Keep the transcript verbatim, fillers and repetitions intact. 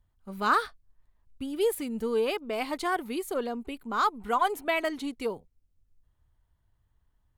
વાહ! પી.વી. સિંધુએ બે હજાર વીસ ઓલિમ્પિકમાં બ્રોન્ઝ મેડલ જીત્યો.